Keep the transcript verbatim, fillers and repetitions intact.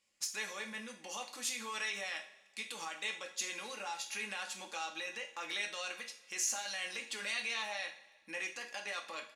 ਦੱਸਦੇ ਹੋਏ ਮੈਨੂੰ ਬਹੁਤ ਖੁਸ਼ੀ ਹੋ ਰਹੀ ਹੈ ਕਿ ਤੁਹਾਡੇ ਬੱਚੇ ਨੂੰ ਰਾਸ਼ਟਰੀ ਨਾਚ ਮੁਕਾਬਲੇ ਦੇ ਅਗਲੇ ਦੌਰ ਵਿੱਚ ਹਿੱਸਾ ਲੈਣ ਲਈ ਚੁਣਿਆ ਗਿਆ ਹੈ। ਨ੍ਰਿਤਕ ਅਧਿਆਪਕ